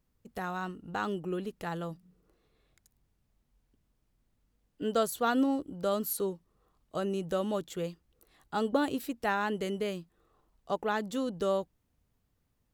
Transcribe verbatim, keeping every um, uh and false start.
Itawa bang gloli kalɔ ndɔsua nu dɔnso ɔni dɔ mɔtsɔɛ. Angbɔn ifitawa ndɛndɛ ɔkplɔdzuu dɔ